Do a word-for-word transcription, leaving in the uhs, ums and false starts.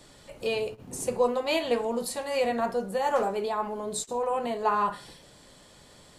E secondo me l'evoluzione di Renato Zero la vediamo non solo nella